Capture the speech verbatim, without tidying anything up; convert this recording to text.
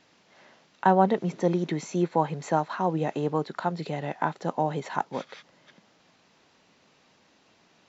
I wanted Mister Lee to see for himself how we are able to come together after all his hard work